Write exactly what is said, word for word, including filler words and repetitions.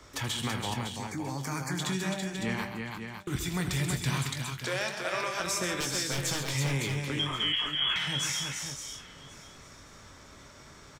Touches my balls. Do all doctors do that? Yeah, yeah, yeah. I think my dad's a doctor. Dad, I don't know how to say this. That's okay. Yes.